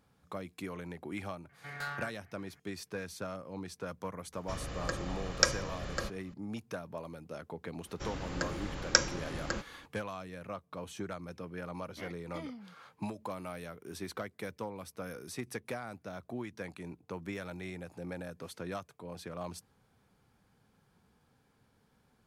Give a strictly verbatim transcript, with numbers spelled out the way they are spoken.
Kaikki oli niinku ihan räjähtämispisteessä omistajaporrasta vastaan sun muuta selaadessa. Ei mitään valmentajakokemusta tohon noin yhtäkkiä ja pelaajien rakkaus, sydämet on vielä Marcelinon mukana ja siis kaikkea tollasta. Sitten se kääntää kuitenkin ton vielä niin, että ne menee tosta jatkoon siellä Amsterdamissa.